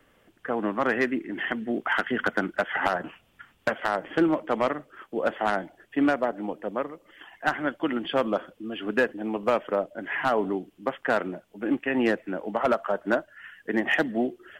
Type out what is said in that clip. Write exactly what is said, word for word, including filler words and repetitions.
كون المرة هذه نحبوا حقيقة أفعال أفعال في المؤتمر وأفعال فيما بعد المؤتمر. احنا الكل ان شاء الله مجهوداتنا المتضافرة نحاولوا بأفكارنا وبإمكانياتنا وبعلاقاتنا ان نحبوا